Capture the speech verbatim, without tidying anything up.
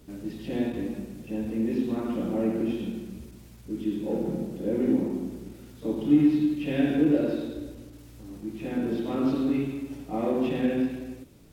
And this chanting, chanting this mantra, Hare Krishna, which is open to everyone. So please chant with us. Uh, we chant responsibly. I'll chant